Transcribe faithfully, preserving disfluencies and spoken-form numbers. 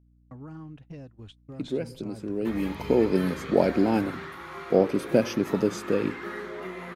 A round head was thrust he dressed in his Arabian clothing of white linen, bought especially for this day.